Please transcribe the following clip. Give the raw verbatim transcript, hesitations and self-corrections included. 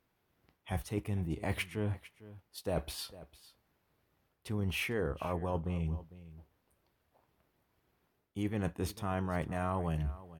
have taken the extra steps to ensure our well-being. Even at this time right now when